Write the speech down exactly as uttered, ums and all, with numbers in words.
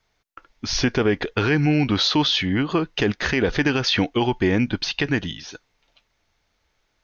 C'est avec Raymond de Saussure qu'elle crée la Fédération européenne de psychanalyse.